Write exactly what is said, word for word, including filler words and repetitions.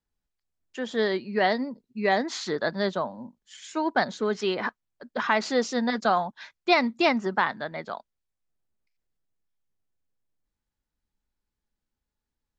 就是原原始的那种书本书籍，还还是是那种电电子版的那种？